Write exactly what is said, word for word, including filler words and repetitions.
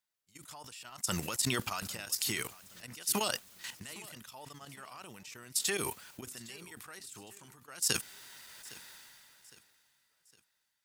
You call the shots on what's in your podcast queue. And guess what? Now you can call them on your auto insurance too with the Name Your Price tool from Progressive.